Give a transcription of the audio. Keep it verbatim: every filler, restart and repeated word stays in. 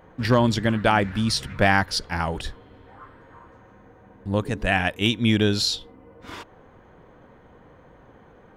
drones are going to die. Beast backs out. Look at that. Eight mutas.